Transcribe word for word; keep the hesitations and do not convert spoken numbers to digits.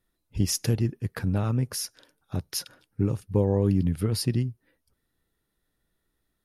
He studied economics at Loughborough University.